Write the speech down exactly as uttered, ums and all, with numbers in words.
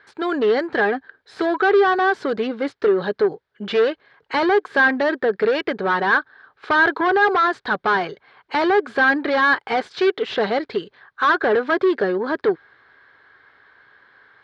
નું નિયંત્રણ સોગડિયાના સુધી વિસ્તર્યું હતું, જે એલેક્ઝાન્ડર ધ ગ્રેટ દ્વારા ફારઘોનામાં સ્થપાયેલ એલેક્ઝાન્ડ્રિયા એસ્ચીટ શહેરથી આગળ વધી ગયું હતું.